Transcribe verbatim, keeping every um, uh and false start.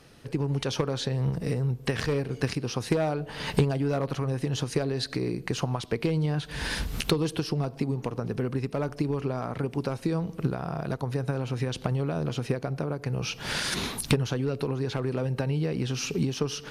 Invertimos muchas horas en, en tejer tejido social, en ayudar a otras organizaciones sociales que, que son más pequeñas. Todo esto es un activo importante, pero el principal activo es la reputación, la, la confianza de la sociedad española, de la sociedad cántabra, que nos, que nos ayuda todos los días a abrir la ventanilla, y eso es, y eso es